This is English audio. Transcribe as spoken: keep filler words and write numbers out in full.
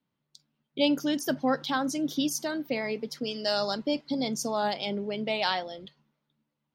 It includes the Port Townsend Keystone Ferry between the Olympic Peninsula and Whidbey Island.